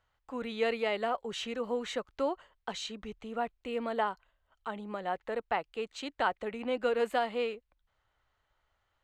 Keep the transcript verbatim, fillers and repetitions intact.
Courier यायला उशीर होऊ शकतो अशी भीती वाटतेय मला आणि मला तर पॅकेजची तातडीने गरज आहे.